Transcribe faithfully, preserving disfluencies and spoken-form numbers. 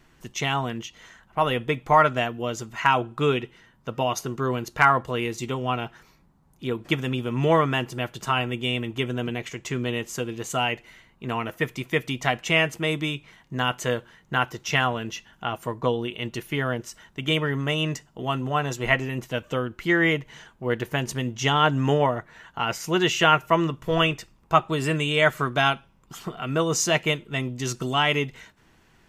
the challenge. Probably a big part of that was of how good the Boston Bruins power play is. You don't want to, you know, give them even more momentum after tying the game and giving them an extra two minutes so they decide, you know, on a fifty-fifty type chance maybe, not to not to challenge uh, for goalie interference. The game remained one one as we headed into the third period, where defenseman John Moore uh, slid a shot from the point. Puck was in the air for about a millisecond, then just glided